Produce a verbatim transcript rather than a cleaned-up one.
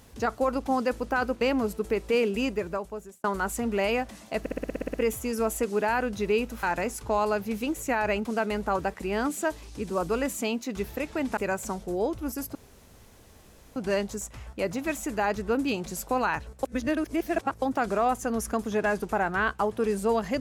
De acordo com o deputado Lemos, do P T, líder da oposição na Assembleia, é preciso assegurar o direito para a escola vivenciar a fundamental da criança e do adolescente de frequentar a interação com outros estudantes e a diversidade do ambiente escolar. O Ponta Grossa, nos Campos Gerais do Paraná, autorizou a redução